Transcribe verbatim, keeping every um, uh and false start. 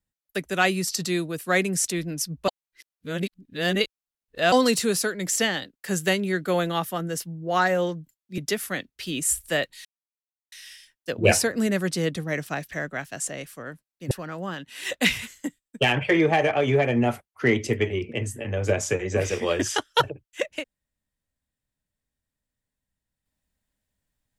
like that I used to do with writing students, but only to a certain extent, because then you're going off on this wild, different piece that that we yeah. certainly never did to write a five paragraph essay for you know, one oh one. Yeah, I'm sure you had oh, you had enough creativity in, in those essays as it was.